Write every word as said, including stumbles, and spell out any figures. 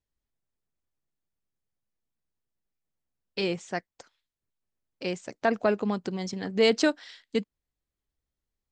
Exacto, exacto, tal cual como tú mencionas. De hecho, yo